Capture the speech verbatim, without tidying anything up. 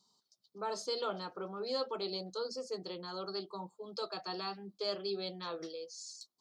Barcelona, promovido por el entonces entrenador del conjunto catalán Terry Venables.